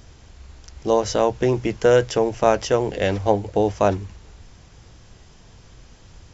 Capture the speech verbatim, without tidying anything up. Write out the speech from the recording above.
Law Shau Ping Peter Chong Fah Cheong and Ho Poh Fun